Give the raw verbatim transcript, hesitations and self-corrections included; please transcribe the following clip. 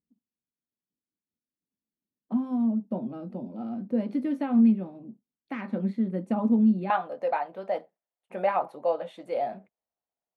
哦，懂了懂了。对，这就像那种大城市的交通一样的，对吧？你都得准备好足够的时间。